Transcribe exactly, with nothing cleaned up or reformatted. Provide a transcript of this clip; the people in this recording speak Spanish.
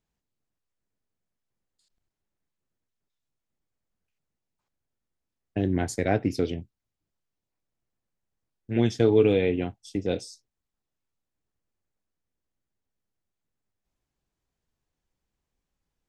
El Maserati, socio. Muy seguro de ello, quizás.